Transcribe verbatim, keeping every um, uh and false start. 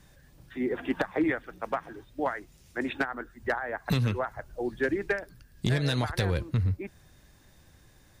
في افتتاحية في الصباح الأسبوعي، مانيش نعمل في دعاية حتى الواحد أو الجريدة، يهمنا المحتوى.